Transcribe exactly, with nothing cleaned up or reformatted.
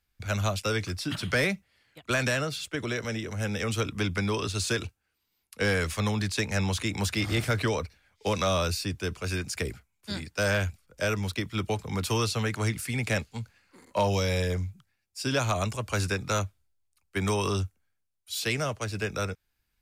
Han har stadigvæk lidt tid tilbage. Ja. Blandt andet så spekulerer man i, om han eventuelt vil benåde sig selv øh, for nogle af de ting, han måske, måske ikke har gjort under sit øh, præsidentskab. Fordi mm. der er det måske blevet brugt nogle metoder, som ikke var helt fine i kanten. Og øh, tidligere har andre præsidenter benådet senere præsidenter.